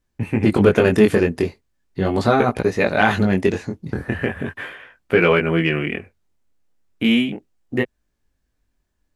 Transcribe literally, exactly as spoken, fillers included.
Y completamente diferente. Y vamos a apreciar. Ah, no mentiras. Pero bueno, muy bien, muy bien. Y